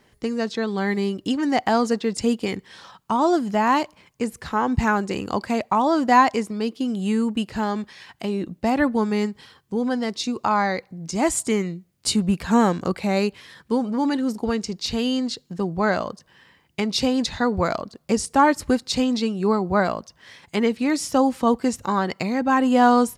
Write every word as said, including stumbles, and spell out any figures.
things that you're learning, even the L's that you're taking, all of that is compounding, okay? All of that is making you become a better woman, the woman that you are destined to become, okay? The woman who's going to change the world and change her world. It starts with changing your world. And if you're so focused on everybody else